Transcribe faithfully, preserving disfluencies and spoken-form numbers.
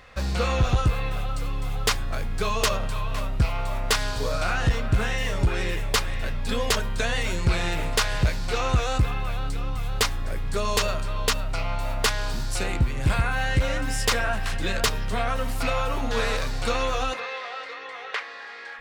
I go up, I go up. Well, I ain't playing with it. I do my thing with it. I go up, I go up. Take me high in the sky, let my problem float away. I go up.